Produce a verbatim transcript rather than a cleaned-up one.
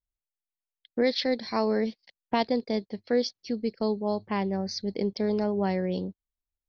Richard Howarth patented the first cubicle wall panels with internal wiring.